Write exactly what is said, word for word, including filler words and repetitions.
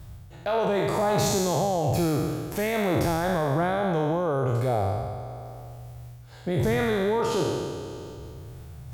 Elevate Christ in the home through family time around the Word of God. I mean, family worship